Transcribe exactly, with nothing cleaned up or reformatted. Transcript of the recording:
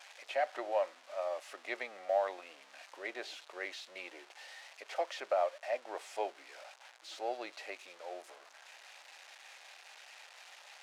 Chapter one, uh, Forgiving Marlene, Greatest Grace Needed. It talks about agoraphobia slowly taking over.